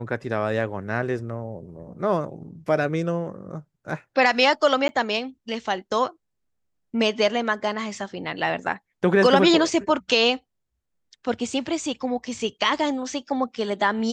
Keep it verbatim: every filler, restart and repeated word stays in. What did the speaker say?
Nunca tiraba diagonales, no, no, no, para mí no. ah. Pero a mí a Colombia también le faltó meterle más ganas a esa final, la verdad. ¿Tú crees que fue Colombia, yo no por- sé por qué, porque siempre se como que se cagan, no sé, como que les da miedo